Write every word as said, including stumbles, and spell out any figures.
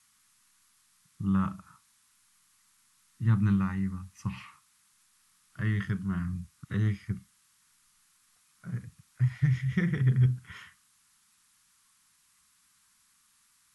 لا. يا ابن اللعيبة صح. أي خدمة يا عم، أي خدمة.